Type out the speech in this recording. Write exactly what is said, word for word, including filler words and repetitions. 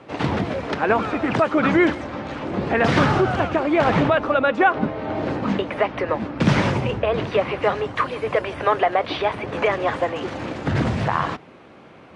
Alors c'était pas qu'au début. Elle a fait toute sa carrière à combattre la Maggia? Exactement. C'est elle qui a fait fermer tous les établissements de la Maggia ces dix dernières années. Ça...